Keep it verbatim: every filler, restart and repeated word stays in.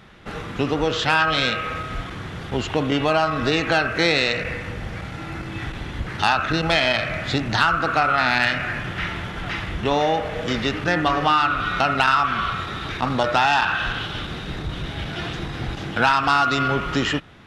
सूत गोस्वामी उसको विवरण दे करके आखिरी में सिद्धांत कर रहे हैं जो ये जितने भगवान का नाम हम बताया रामादि मूर्ति